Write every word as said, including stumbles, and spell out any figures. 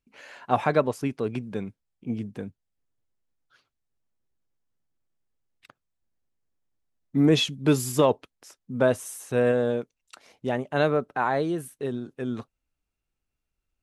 او حاجه بسيطه جدا جدا. مش بالظبط، بس آه، يعني انا ببقى عايز ال... ال...